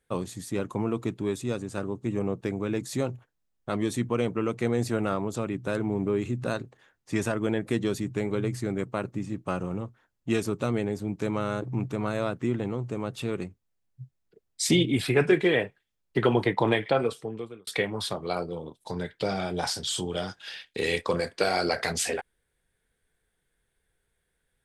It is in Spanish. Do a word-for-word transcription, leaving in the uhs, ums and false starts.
o existir como lo que tú decías, es algo que yo no tengo elección. En cambio, sí, por ejemplo, lo que mencionábamos ahorita del mundo digital, sí es algo en el que yo sí tengo elección de participar o no. Y eso también es un tema, un tema debatible, ¿no? Un tema chévere. Sí, y fíjate que, que como que conecta los puntos de los que hemos hablado, conecta la censura, eh, conecta la cancelación